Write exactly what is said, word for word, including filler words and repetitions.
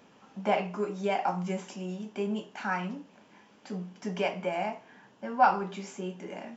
that good yet obviously they need time to to get there then what would you say to them